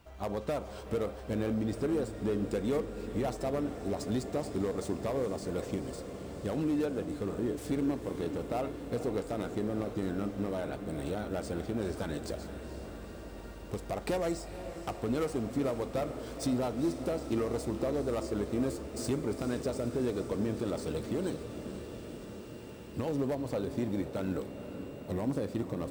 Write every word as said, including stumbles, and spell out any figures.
a votar, pero en el Ministerio de Interior ya estaban las listas de los resultados de las elecciones. Y a un líder le dijeron, oye, firma porque total, esto que están haciendo no, tiene, no, no vale la pena, ya las elecciones están hechas. Pues ¿para qué vais a poneros en fila a votar si las listas y los resultados de las elecciones siempre están hechas antes de que comiencen las elecciones? No os lo vamos a decir gritando, os lo vamos a decir con las